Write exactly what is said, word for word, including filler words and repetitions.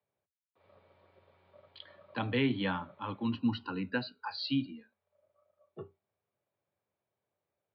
També hi ha alguns mustalites a Síria.